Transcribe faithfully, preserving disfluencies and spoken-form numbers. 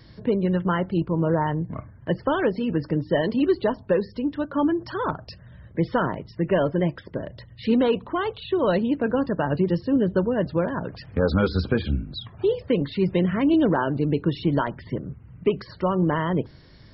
opinion of my people, Moran. Well. As far as he was concerned, he was just boasting to a common tart. Besides, the girl's an expert. She made quite sure he forgot about it as soon as the words were out. He has no suspicions. He thinks she's been hanging around him because she likes him. Big, strong man,